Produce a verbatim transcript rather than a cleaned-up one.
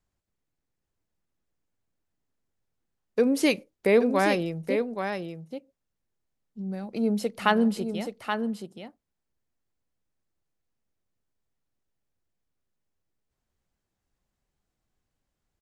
음식 매운 거야, 이 음식 음식? 매운 거야, 이 음식? 매워? 이 음식 단 어, 이 음식이야? 음식 단 음식이야?